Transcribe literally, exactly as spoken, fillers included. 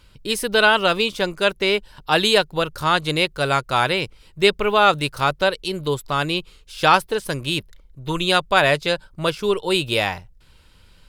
इस दुरान रवि शंकर ते अली अकबर खान जनेह् कलाकारें दे प्रभाव दी खातर हिंदुस्तानी शास्त्री संगीत दुनिया भरै च मश्हूर होई गेआ ऐ।